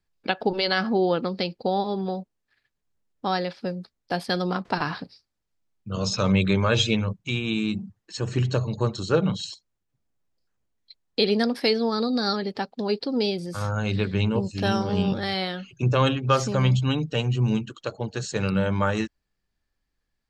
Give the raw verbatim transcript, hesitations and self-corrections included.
Pra comer na rua, não tem como. Olha, foi, tá sendo uma parra. Nossa, amiga, imagino. E seu filho tá com quantos anos? Ele ainda não fez um ano, não. Ele tá com oito meses. Ah, ele é bem novinho Então, ainda. é, Então ele sim. basicamente não entende muito o que tá acontecendo, né? Mas